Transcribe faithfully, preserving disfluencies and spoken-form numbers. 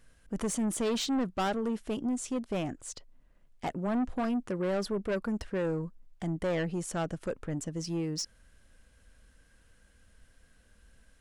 With a sensation of bodily faintness he advanced. At one point the rails were broken through, and there he saw the footprints of his ewes.